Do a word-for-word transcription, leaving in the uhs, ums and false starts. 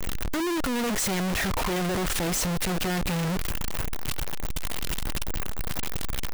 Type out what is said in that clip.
Ermengarde examined her queer little face and figure again.